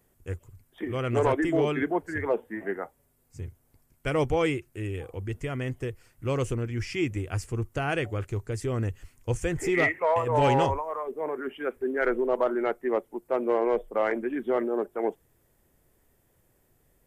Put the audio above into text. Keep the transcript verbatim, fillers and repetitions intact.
Ecco, sì, loro hanno no, fatto no, i gol. Di punti di classifica. Sì. Però poi eh, obiettivamente loro sono riusciti a sfruttare qualche occasione offensiva sì, loro, e voi no. Loro sono riusciti a segnare su una palla inattiva sfruttando la nostra indecisione. Noi non siamo